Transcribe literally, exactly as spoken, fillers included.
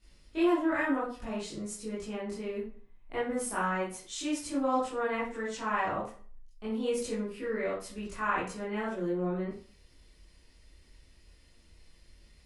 He had her own occupations to attend to, and besides, she's too old to run after a child, and he is too mercurial to be tied to an elderly woman.